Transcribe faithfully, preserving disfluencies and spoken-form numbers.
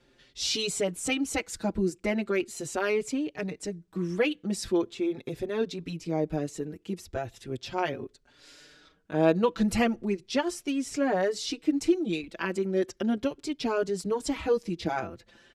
She said same-sex couples denigrate society and it's a great misfortune if an L G B T I person gives birth to a child. Uh, not content with just these slurs, she continued, adding that an adopted child is not a healthy child